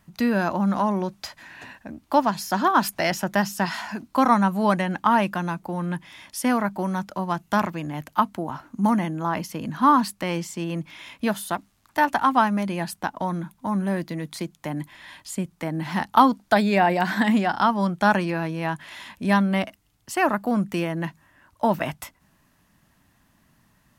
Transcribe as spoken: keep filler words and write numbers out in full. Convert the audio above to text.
työ on ollut kovassa haasteessa tässä koronavuoden aikana, kun seurakunnat ovat tarvinneet apua monenlaisiin haasteisiin, jossa täältä Avainmediasta on, on löytynyt sitten, sitten auttajia ja, ja avun tarjoajia. Janne, seurakuntien ovet.